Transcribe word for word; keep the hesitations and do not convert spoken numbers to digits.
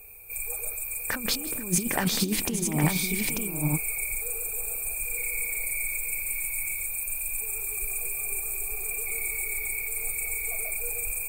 Complete Musikarchiv Demo. Archiv Demo.